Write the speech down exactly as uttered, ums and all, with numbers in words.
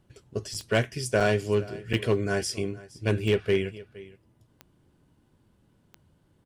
but his practiced eye would recognize him when he appeared.